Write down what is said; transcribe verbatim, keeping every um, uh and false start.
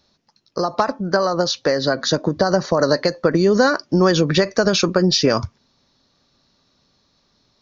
La part de la despesa executada fora d'aquest període no és objecte de subvenció.